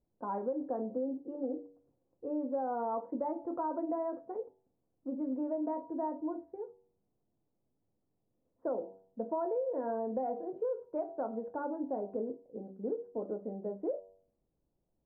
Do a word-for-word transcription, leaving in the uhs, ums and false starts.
carbon contained in it is uh, oxidized to carbon dioxide, which is given back to the atmosphere. So, the following, uh, the essential steps of this carbon cycle includes photosynthesis,